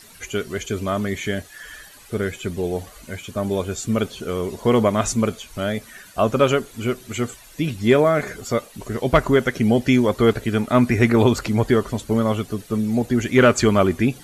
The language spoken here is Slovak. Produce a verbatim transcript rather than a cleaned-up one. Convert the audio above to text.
ešte, ešte známejšie, ktoré ešte bolo, ešte tam bola, že smrť, choroba na smrť, hej. Ale teda, že, že, že v tých dielách sa akože opakuje taký motív, a to je taký ten anti-hegelovský motív, ako som spomínal, že to ten motív, že iracionality,